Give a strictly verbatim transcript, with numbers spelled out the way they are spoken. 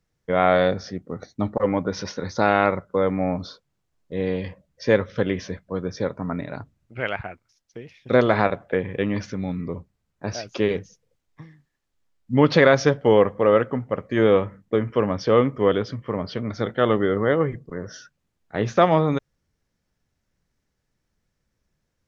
actividades y pues nos podemos desestresar, podemos eh, ser felices pues de cierta manera, Relajarnos, ¿sí? relajarte en este mundo. Así Así que es. muchas gracias por, por haber compartido tu información, tu valiosa información acerca de los videojuegos y pues ahí estamos.